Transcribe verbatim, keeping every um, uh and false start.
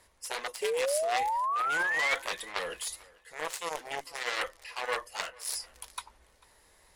Simultaneously, a new market emerged: commercial nuclear power plants.